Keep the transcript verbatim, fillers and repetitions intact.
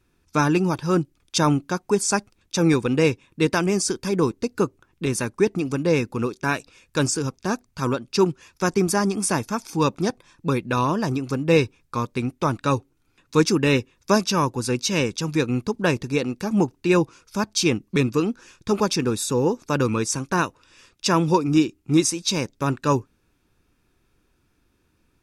và linh hoạt hơn trong các quyết sách trong nhiều vấn đề để tạo nên sự thay đổi tích cực để giải quyết những vấn đề của nội tại, cần sự hợp tác, thảo luận chung và tìm ra những giải pháp phù hợp nhất bởi đó là những vấn đề có tính toàn cầu. Với chủ đề vai trò của giới trẻ trong việc thúc đẩy thực hiện các mục tiêu phát triển bền vững thông qua chuyển đổi số và đổi mới sáng tạo, trong hội nghị nghị sĩ trẻ toàn cầu